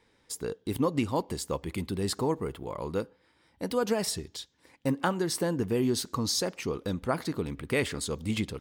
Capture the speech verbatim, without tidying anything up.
if not the hottest topic in today's corporate world, and to address it and understand the various conceptual and practical implications of digital